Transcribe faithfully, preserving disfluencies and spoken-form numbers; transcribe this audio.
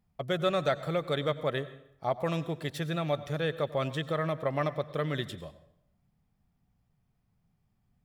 ଆବେଦନ ଦାଖଲ କରିବା ପରେ ଆପଣଙ୍କୁ କିଛି ଦିନ ମଧ୍ୟରେ ଏକ ପଞ୍ଜୀକରଣ ପ୍ରମାଣପତ୍ର ମିଳିଯିବ ।